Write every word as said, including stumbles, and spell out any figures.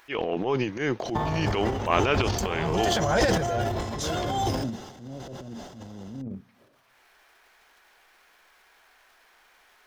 이 어머니는 고민이 너무 많아졌어요. 혹시 많이 해야 된다.